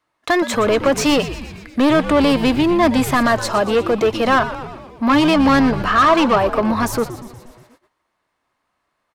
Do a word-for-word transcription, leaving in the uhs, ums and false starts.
ton छोडेपछि मेरो टोली विभिन्न दिशामा छरिएको देखेर मैले मन भारी भएको महसुस